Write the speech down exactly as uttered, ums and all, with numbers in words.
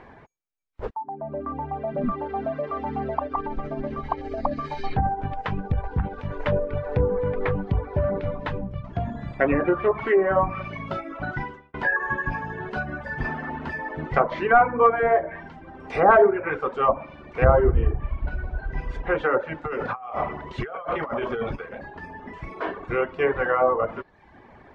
Canhete do trofeo. 자, 지난번에 대하 요리를 했었죠. 대하 요리 스페셜 팁을 다 기가 막히게 만들 수 있는데 그렇게 제가 만들